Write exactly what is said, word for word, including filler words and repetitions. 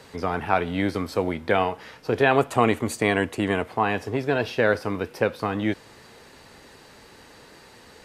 on how to use them so we don't. So today I'm with Tony from Standard T V and Appliance, and he's going to share some of the tips on using